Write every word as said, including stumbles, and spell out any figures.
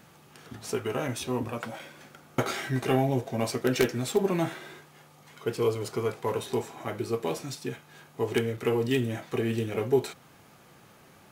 Собираем все обратно. Так, микроволновка у нас окончательно собрана. Хотелось бы сказать пару слов о безопасности во время проведения, проведения работ.